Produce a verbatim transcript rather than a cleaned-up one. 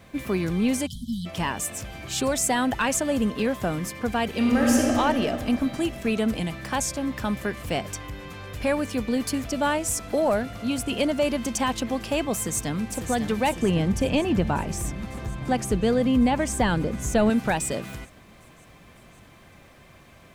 For your music podcasts, Shure Sound Isolating Earphones provide immersive audio and complete freedome in a custom comfort fit. Pair with your Bluetooth device or use the innovative detachable cable system to plug directly into any device. Flexibility never sounded so impressive.